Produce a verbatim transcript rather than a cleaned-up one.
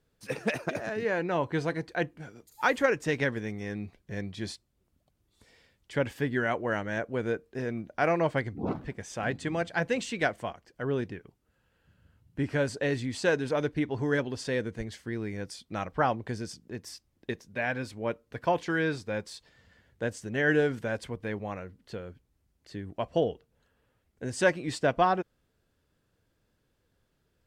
yeah, yeah, no, because like I, I, I try to take everything in and just try to figure out where I'm at with it. And I don't know if I can pick a side too much. I think she got fucked. I really do. Because as you said, there's other people who are able to say other things freely, and it's not a problem because it's it's it's that is what the culture is. That's that's the narrative. That's what they want to to, to uphold. And the second you step out of